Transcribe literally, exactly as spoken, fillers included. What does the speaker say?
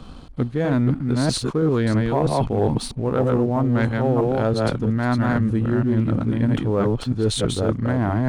Again, this is clearly impossible. Whatever one may hold as to the manner of the union of the intellect, this or that man,